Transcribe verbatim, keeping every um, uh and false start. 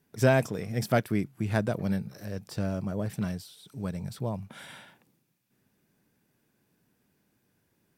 Exactly. In fact, we, we had that one in, at uh, my wife and I's wedding as well.